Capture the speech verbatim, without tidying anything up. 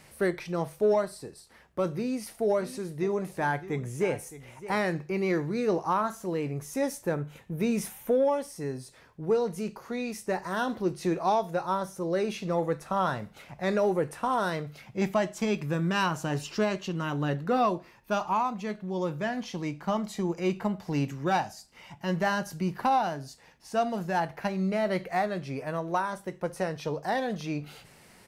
frictional forces. But these forces do in fact exist. And in a real oscillating system, these forces will decrease the amplitude of the oscillation over time. And over time, if I take the mass, I stretch and I let go, the object will eventually come to a complete rest. And that's because some of that kinetic energy and elastic potential energy